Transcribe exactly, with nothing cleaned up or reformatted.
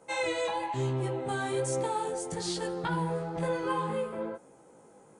You're buying stars to shut out the light.